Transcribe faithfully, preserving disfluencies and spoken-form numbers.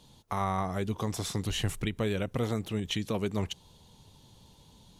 a aj dokonca som tuším v prípade Reprezentu čítal v jednom